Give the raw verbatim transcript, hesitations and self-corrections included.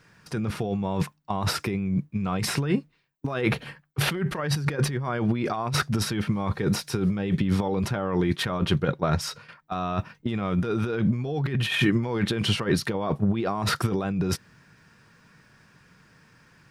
in the form of asking nicely. Like, food prices get too high, we ask the supermarkets to maybe voluntarily charge a bit less. Uh, you know, the the mortgage mortgage interest rates go up, we ask the lenders